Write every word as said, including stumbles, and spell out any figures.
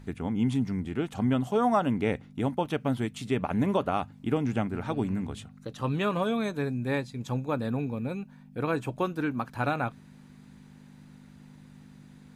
좀 임신 중지를 전면 허용하는 게 이 헌법재판소의 취지에 맞는 거다 이런 주장들을 하고 있는 거죠. 그러니까 전면 허용해야 되는데 지금 정부가 내놓은 거는 여러 가지 조건들을 막 달아놨고